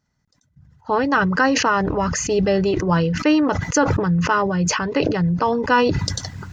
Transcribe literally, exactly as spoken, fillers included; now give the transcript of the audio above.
海南雞飯或是被列為非物質文化遺產的仁當雞